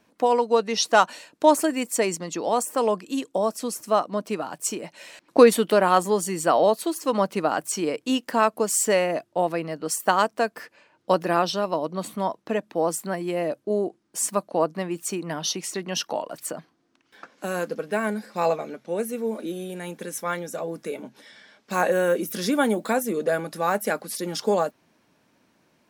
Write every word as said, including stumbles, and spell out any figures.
polugodišta posledica između ostalog i odsustva motivacije. Koji su to razlozi za odsustvo motivacije i kako se ovaj nedostatak odražava, odnosno prepoznaje u svakodnevici naših srednjoškolaca? Dobar dan, hvala vam na pozivu i na interesovanju za ovu temu. Pa, istraživanje ukazuju da je motivacija kod srednjoškolaca